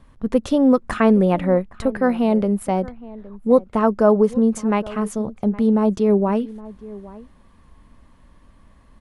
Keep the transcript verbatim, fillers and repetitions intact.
But the king looked kindly at her, took her hand and said, "Wilt thou go with me to my castle and be my dear wife?"